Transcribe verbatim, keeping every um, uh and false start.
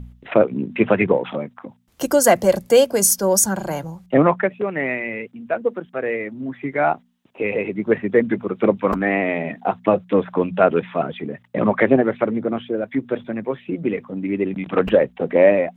fa- più faticoso, ecco. Che cos'è per te questo Sanremo? È un'occasione intanto per fare musica, che di questi tempi purtroppo non è affatto scontato e facile. È un'occasione per farmi conoscere da più persone possibile e condividere il mio progetto, che è